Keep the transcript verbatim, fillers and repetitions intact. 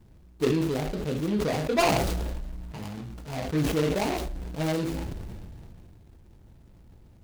getting lots of opinions at the bar. Um, I appreciate that, and